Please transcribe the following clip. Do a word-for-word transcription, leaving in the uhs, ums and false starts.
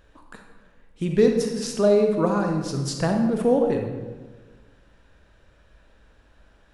Look, he bids his slave rise and stand before him.